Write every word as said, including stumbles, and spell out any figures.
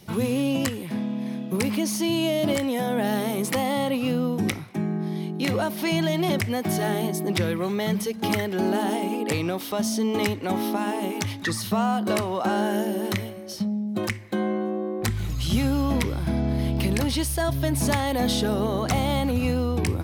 We, we can see it in your eyes that you, you are feeling hypnotized. Enjoy romantic candlelight. Ain't no fussing, ain't no fight. Just follow us. You can lose yourself inside our show, and you